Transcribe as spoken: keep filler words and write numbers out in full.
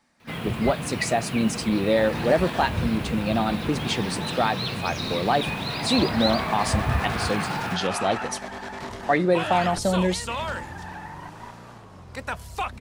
with what success means to you there. Whatever platform you're tuning in on, please be sure to subscribe to five core Life so you get more awesome episodes just like this one. Are you ready to fire on all cylinders? So sorry. Get the fuck